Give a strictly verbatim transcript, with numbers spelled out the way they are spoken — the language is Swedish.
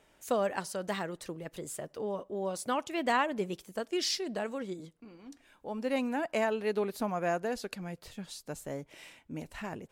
för alltså det här otroliga priset. Och, och snart är vi där och det är viktigt att vi skyddar vår hy. Mm. Och om det regnar eller är dåligt sommarväder så kan man ju trösta sig med ett härligt